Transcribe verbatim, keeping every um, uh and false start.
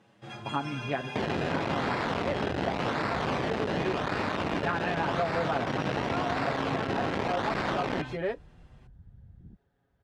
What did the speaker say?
Behind me, he had this. No, no, no, don't worry about it. I appreciate it.